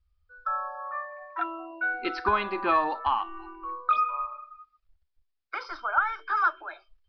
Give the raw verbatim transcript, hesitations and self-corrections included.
It's going to go up. This is what I've come up with.